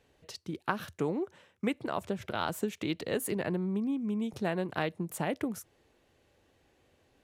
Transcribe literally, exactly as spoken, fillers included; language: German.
Die Achtung, mitten auf der Straße steht es in einem mini, mini kleinen alten Zeitungs...